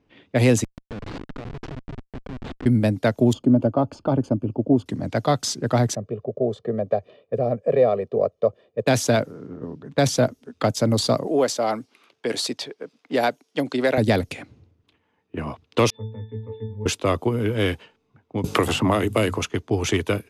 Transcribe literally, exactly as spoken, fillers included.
ja Helsinki kuusikymmentäkaksi, kahdeksan pilkku kuusikymmentäkaksi ja kahdeksan pilkku kuusikymmentä, ja tämä on reaalituotto. Ja tässä, tässä katsannossa U S A:n pörssit jää jonkin verran jälkeen. Joo, tuossa täytyy tosi muistaa, kun, kun professori Vaikoski puhui siitä